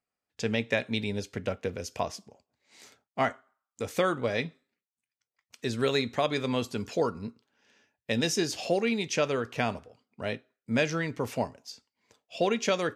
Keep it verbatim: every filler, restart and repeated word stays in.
to make that meeting as productive as possible. All right. The third way is really probably the most important, and this is holding each other accountable, right? Measuring performance. Hold each other